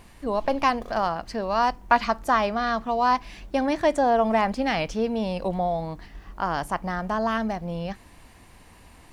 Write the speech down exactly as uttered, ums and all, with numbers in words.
ถือว่าเป็นการเอ่อถือว่าประทับใจมากเพราะว่ายังไม่เคยเจอโรงแรมที่ไหนที่มีอุโมงค์เอ่อสัตว์น้ำด้านล่างแบบนี้